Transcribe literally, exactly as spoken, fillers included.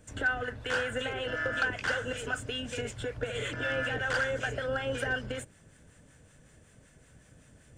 All the things and I ain't looking for my dopeness. My speech is tripping. You ain't gotta worry about the lanes I'm dis.